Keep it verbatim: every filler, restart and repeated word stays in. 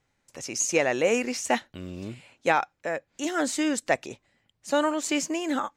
siis siellä leirissä. Mm. Ja ö, ihan syystäkin. Se on ollut siis niin ha-